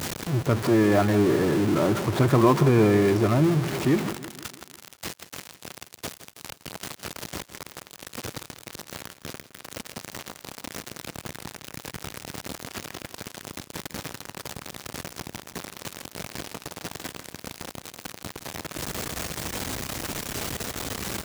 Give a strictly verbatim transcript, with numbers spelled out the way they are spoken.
انت بت... يعني ال- كنت تركب القطر زمان كتير؟